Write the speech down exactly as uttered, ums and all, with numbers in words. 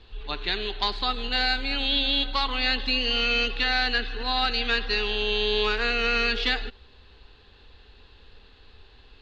وكم قصمنا من قرية كانت ظالمة وأنشأنا